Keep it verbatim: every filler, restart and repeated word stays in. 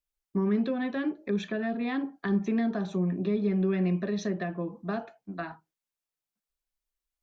Momentu honetan Euskal Herrian antzinatasun gehien duen enpresetako bat da.